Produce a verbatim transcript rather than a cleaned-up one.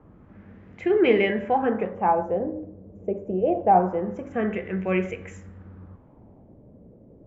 two million four hundred thousand sixty-eight thousand six hundred forty-six.